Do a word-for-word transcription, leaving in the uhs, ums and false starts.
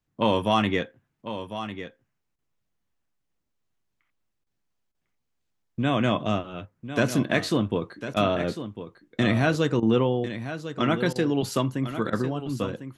Oh, Vonnegut. Oh, Vonnegut. No, no. Uh, No, that's no. an Uh, excellent book. that's an Uh, excellent book. and it Uh, has like a and little. it has like a I'm not gonna say a little. little something I'm not for gonna say a little everyone, but something